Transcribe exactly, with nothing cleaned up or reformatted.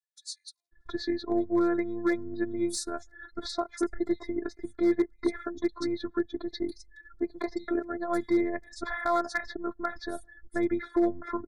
Fantasies all whirling rings in the ether with such rapidity as to give it different degrees of rigidity. We can get a glimmering idea of how an atom of matter may be formed from